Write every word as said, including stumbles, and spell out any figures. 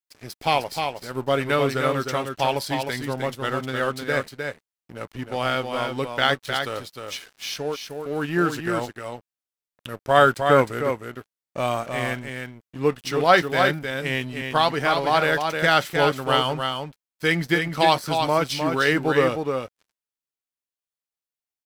his policies. policies. Everybody, Everybody knows that under Trump's policies, policies, things are much better than they are today. today. You know, people, you know, have, people have uh, looked uh, back, look back just, a just a short, short four years four ago, years ago you know, prior to prior COVID. To COVID uh, uh, and, and you look at your, look life, your then, life then, and you and probably you had probably a lot of extra cash floating around. around. Things didn't Things cost, didn't cost as much. You were able, able to